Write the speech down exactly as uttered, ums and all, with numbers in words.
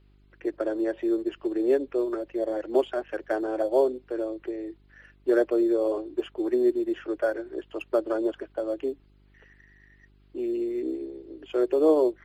que para mí ha sido un descubrimiento, una tierra hermosa, cercana a Aragón, pero que yo la he podido descubrir y disfrutar estos cuatro años que he estado aquí. Y sobre todo